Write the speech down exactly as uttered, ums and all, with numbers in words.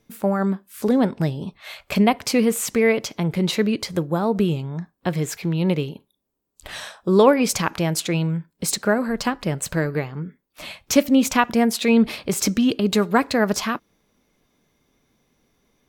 form fluently, connect to his spirit, and contribute to the well-being of his community. Lori's tap dance dream is to grow her tap dance program. Tiffany's tap dance dream is to be a director of a tap